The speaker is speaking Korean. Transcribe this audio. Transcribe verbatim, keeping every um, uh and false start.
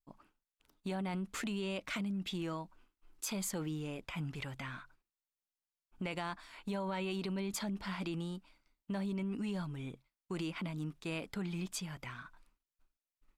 연한 풀 위에 가는 비요 채소 위에 단비로다. 내가 여호와의 이름을 전파하리니 너희는 위엄을 우리 하나님께 돌릴지어다.